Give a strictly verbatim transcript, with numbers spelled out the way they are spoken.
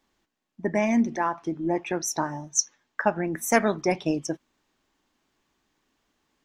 The band adopted retro styles, covering several decades of